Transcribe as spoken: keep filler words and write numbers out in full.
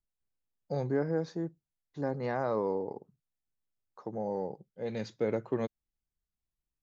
Un viaje así planeado, como en espera que uno...